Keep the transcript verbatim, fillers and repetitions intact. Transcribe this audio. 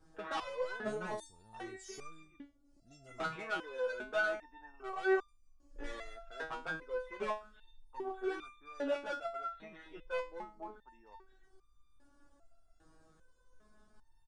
Non lo so, no, adesso lì non immagino che dai que tienen una radio eh, se ve fantástico el cielo como se ve en la ciudad de La Plata, pero sí, sí está muy muy frío.